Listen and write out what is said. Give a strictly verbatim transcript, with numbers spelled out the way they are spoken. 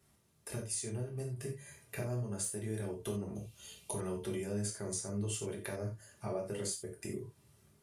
Tradicionalmente, cada monasterio era autónomo, con la autoridad descansando sobre cada abad respectivo.